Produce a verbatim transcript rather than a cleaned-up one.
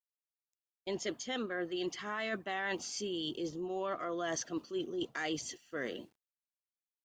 In September, the entire Barents Sea is more or less completely ice-free.